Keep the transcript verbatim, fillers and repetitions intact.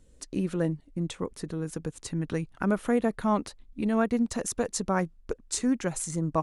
Evelyn, interrupted Elizabeth timidly. I'm afraid I can't. You know, I didn't expect to buy but two dresses in Boston.